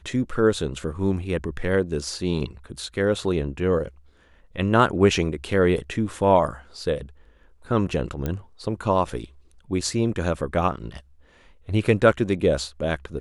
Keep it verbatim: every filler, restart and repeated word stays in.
Two persons for whom he had prepared this scene could scarcely endure it, and not wishing to carry it too far, said, "Come, gentlemen, some coffee. We seem to have forgotten it." And he conducted the guests back to the